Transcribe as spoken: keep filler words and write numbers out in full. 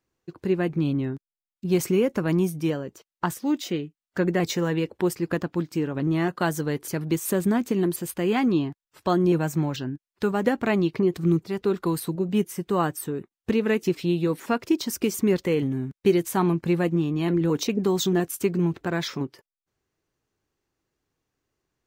к приводнению. Если этого не сделать, а случай, когда человек после катапультирования оказывается в бессознательном состоянии, вполне возможен, то вода проникнет внутрь, только усугубит ситуацию, превратив ее в фактически смертельную. Перед самым приводнением летчик должен отстегнуть парашют.